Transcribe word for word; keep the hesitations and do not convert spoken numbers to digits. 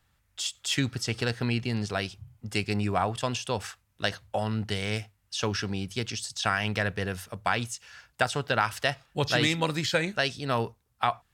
t- two particular comedians like digging you out on stuff, like on their social media, just to try and get a bit of a bite. That's what they're after. What do like, you mean? What are they saying? Like, you know, I,